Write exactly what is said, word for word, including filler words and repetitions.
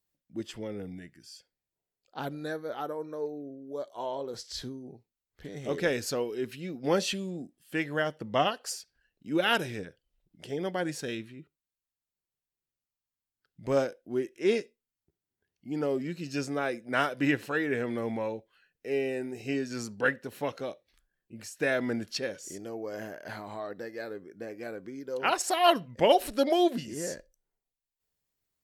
which one of them niggas? I never, I don't know what all is to Pinhead. Okay, so if you, once you figure out the box, you out of here. Can't nobody save you. But with it, you know, you could just like not be afraid of him no more, and he'll just break the fuck up. You can stab him in the chest. You know what? How hard that gotta be, that gotta be though. I saw both of the movies. Yeah.